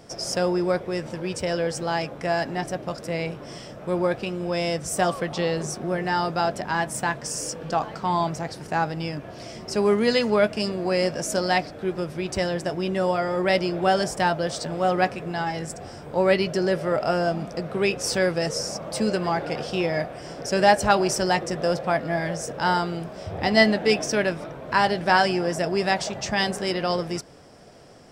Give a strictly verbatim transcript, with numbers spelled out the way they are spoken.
So we work with retailers like uh, Net-a-Porter. We're working with Selfridges. We're now about to add Saks dot com, Saks Fifth Avenue. So we're really working with a select group of retailers that we know are already well established and well recognized, already deliver um, a great service to the market here. So that's how we selected those partners. Um, and then the big sort of added value is that we've actually translated all of these